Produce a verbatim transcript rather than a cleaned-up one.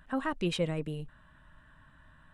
How happy should I be?